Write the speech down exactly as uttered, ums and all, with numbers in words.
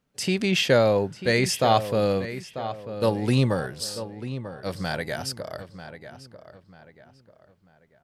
T V show T V based show off of based off of the lemurs, the lemurs of Madagascar. Of Madagascar. Of Madagascar.